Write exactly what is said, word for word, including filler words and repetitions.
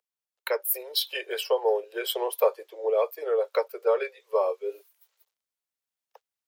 Kaczynski e sua moglie sono stati tumulati nella cattedrale di Wawel.